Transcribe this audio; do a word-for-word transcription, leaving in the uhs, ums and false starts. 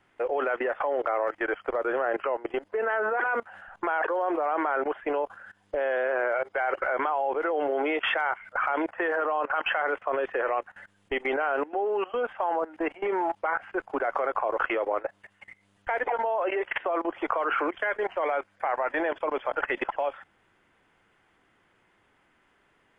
اولویت‌هامون قرار گرفته و داریم انجام میدیم. به نظرم مردم هم دارن ملموس اینو در معابر عمومی شهر، هم تهران هم شهرستان‌های تهران میبینن. موضوع ساماندهی بحث کودکان کار و خیابانه. قریب ما یک سال بود که کارو شروع کردیم که حالا از فروردین امسال به صورت خیلی خاص